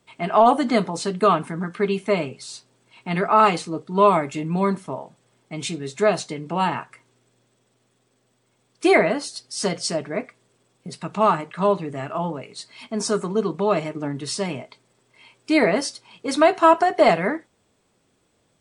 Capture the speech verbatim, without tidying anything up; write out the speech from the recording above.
and all the dimples had gone from her pretty face, and her eyes looked large and mournful, and she was dressed in black. "Dearest," said Cedric. His papa had called her that always, and so the little boy had learned to say it. "Dearest, is my papa better?"